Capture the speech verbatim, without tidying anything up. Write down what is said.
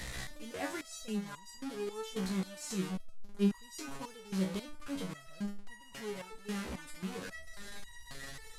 In every statehouse in Washington, D C, increasing quantities of dead printed matter have been carried out year after year.